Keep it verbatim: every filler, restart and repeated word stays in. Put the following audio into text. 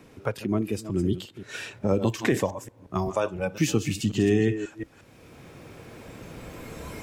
patrimoine gastronomique euh, dans toutes les formes. On va de la plus sophistiquée